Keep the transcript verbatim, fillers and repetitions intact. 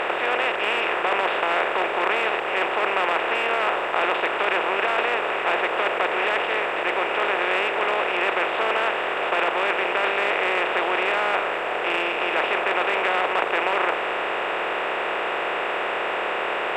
Y vamos a concurrir en forma masiva a los sectores rurales a efectuar patrullaje de controles de vehículos y de personas para poder brindarle eh, seguridad y, y la gente no tenga más temor